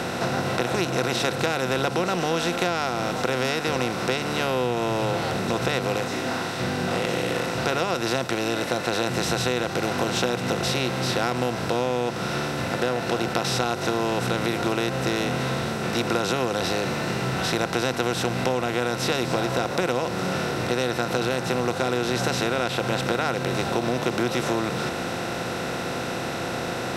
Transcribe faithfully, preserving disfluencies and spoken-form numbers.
Per cui il ricercare della buona musica prevede un impegno notevole. Eh, però ad esempio vedere tanta gente stasera per un concerto, sì, siamo un po', abbiamo un po' di passato, fra virgolette, di blasone, si, si rappresenta forse un po' una garanzia di qualità, però vedere tanta gente in un locale così stasera lascia ben sperare, perché comunque Beautiful